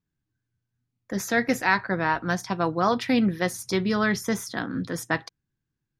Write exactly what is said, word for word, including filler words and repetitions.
The circus acrobat must have a well-trained vestibular system the spectator